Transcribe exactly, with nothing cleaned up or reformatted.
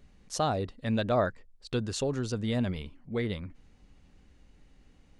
Outside, in the dark, stood the soldiers of the enemy, waiting.